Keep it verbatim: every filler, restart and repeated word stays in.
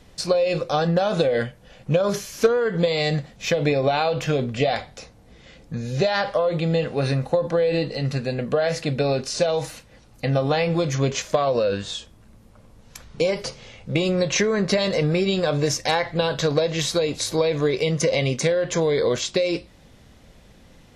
slave another, no third man shall be allowed to object. That argument was incorporated into the Nebraska bill itself in the language which follows. It, being the true intent and meaning of this act not to legislate slavery into any territory or state,